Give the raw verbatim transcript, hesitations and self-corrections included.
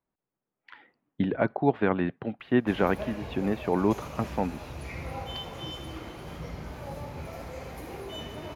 Il accourt vers les pompiers déjà réquisitionnés sur l'autre incendie.